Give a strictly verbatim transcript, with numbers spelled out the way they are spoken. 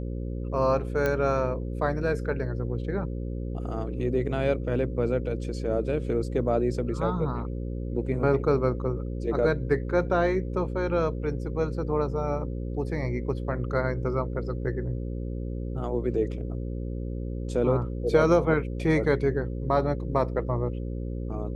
और फिर फाइनलाइज कर लेंगे सब कुछ, ठीक है। हाँ ये देखना यार, पहले बजट अच्छे से आ जाए, फिर उसके बाद ये सब हाँ डिसाइड करते हाँ, हैं, बुकिंग वुकिंग बिल्कुल बिल्कुल। जगह। अगर दिक्कत आई तो फिर प्रिंसिपल से थोड़ा सा पूछेंगे कि कुछ फंड का इंतजाम कर सकते हैं कि नहीं। हाँ वो भी देख लेना। चलो हाँ तो चलो फिर, ठीक है ठीक है, बाद में बात करता हूँ फिर। हाँ